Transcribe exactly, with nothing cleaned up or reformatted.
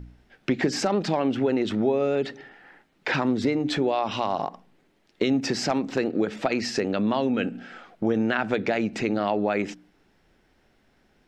Because sometimes when his word comes into our heart, into something we're facing, a moment we're navigating our way through,